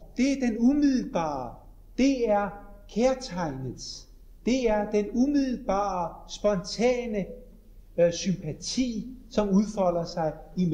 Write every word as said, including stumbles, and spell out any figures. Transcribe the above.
Det er den umiddelbare. Det er kærtegnet. Det er den umiddelbare, spontane øh, sympati, som udfolder sig i